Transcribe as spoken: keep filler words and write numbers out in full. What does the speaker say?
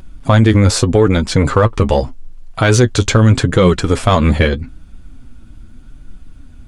Finding the subordinates incorruptible, Isaac determined to go to the fountainhead.